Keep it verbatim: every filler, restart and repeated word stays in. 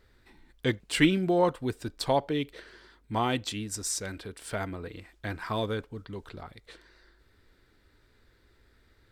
A dream board with the topic My Jesus-Centered Family and how that would look like.